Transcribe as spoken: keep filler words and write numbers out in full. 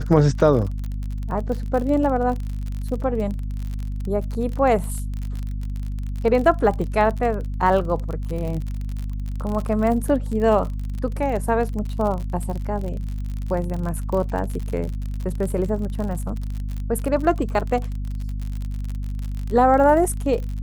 ¿Cómo has estado? Ay, pues súper bien, la verdad, súper bien. Y aquí, pues, queriendo platicarte algo, porque como que me han surgido, tú que sabes mucho acerca de, pues, de mascotas y que te especializas mucho en eso, pues quería platicarte. La verdad es que